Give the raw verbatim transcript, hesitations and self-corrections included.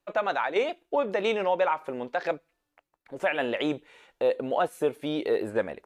اعتمد عليه، وبدليل ان هو بيلعب في المنتخب وفعلا لعيب مؤثر في الزمالك.